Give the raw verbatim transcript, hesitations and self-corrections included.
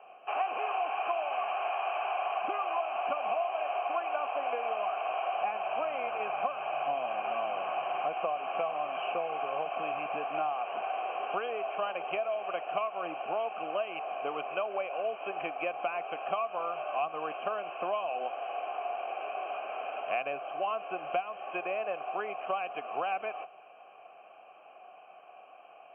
And he will score! Two runs come home, and it's three nothing New York. And Freed is hurt. Oh, no. I thought he fell on his shoulder. Hopefully he did not. Freed trying to get over to cover. He broke late. There was no way Olsen could get back to cover on the return throw. And as Swanson bounced it in and Freed tried to grab it,